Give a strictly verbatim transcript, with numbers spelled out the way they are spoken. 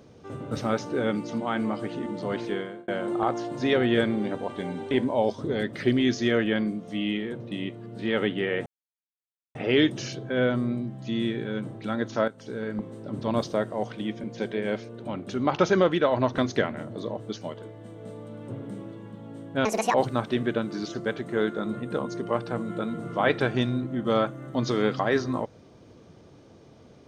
Das heißt, ähm, zum einen mache ich eben solche äh, Arztserien, ich habe auch den, eben auch äh, Krimiserien wie die Serie Held, ähm, die äh, lange Zeit äh, am Donnerstag auch lief im Z D F und mache das immer wieder auch noch ganz gerne, also auch bis heute. Ja, also auch nachdem wir dann dieses Sabbatical dann hinter uns gebracht haben, dann weiterhin über unsere Reisen auf